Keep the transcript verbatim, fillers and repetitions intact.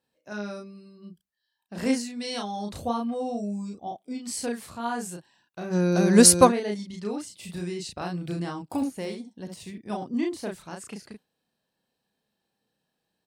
euh, résumer en trois mots ou en une seule phrase euh, euh, le sport et la libido, si tu devais, je sais pas, nous donner un conseil là-dessus, en une seule phrase, qu'est-ce que